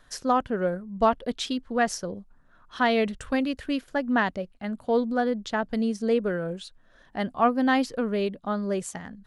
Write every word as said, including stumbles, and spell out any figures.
slaughterer bought a cheap vessel, hired twenty-three phlegmatic and cold-blooded Japanese laborers, and organized a raid on Laysan.